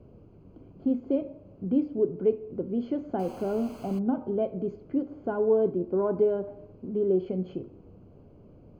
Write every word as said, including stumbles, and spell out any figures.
He said this would break the vicious cycle and not let disputes sour the broader relationship.